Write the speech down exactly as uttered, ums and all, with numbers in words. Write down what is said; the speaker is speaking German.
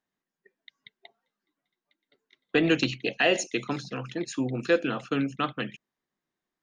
Wenn du dich beeilst, bekommst du noch den Zug um Viertel nach fünf nach München.